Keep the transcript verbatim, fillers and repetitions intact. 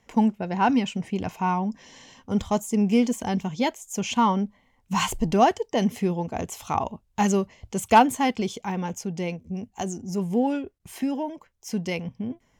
Punkt, weil wir haben ja schon viel Erfahrung. Und trotzdem gilt es einfach jetzt zu schauen, was bedeutet denn Führung als Frau? Also das ganzheitlich einmal zu denken, also sowohl Führung zu denken,